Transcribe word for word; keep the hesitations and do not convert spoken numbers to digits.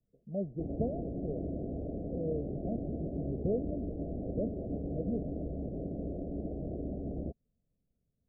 Moi, je pense que euh, je pense que c'est une bonne, bonne,